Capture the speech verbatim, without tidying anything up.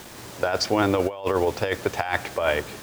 That's when the welder will take the tacked bike